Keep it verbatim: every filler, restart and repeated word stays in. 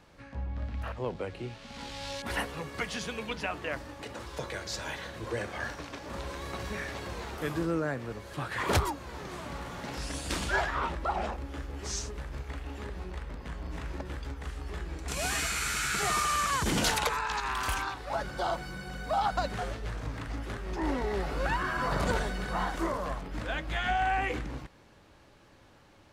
Hello, Becky. What's that little bitches in the woods out there? Get the fuck outside and grab her. Into the line, little fucker. What the fuck? Becky!